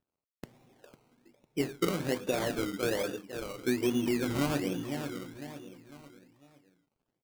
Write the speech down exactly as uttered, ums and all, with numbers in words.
If Bill had died on board, we wouldn't even writing.